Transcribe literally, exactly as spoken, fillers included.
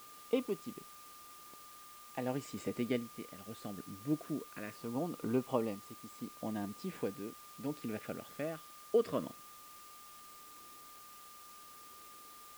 et petit b. Alors ici, cette égalité, elle ressemble beaucoup à la seconde. Le problème, c'est qu'ici, on a un petit fois deux, donc il va falloir faire autrement.